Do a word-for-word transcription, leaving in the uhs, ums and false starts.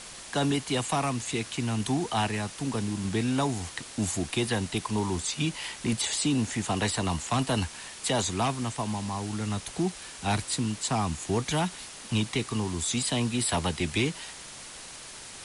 ka mety afara amin'ny fiankinandoha ary ahatonga ny olombelona ho voaketra ny teknôlôjia ny tsy fisian'ny fifandraisana amin'ny vantana. Tsy azo lavina fa mamaha olana tokoa ary tsy mitsaha mivoatra ny teknôlôjia saingy zava-dehibe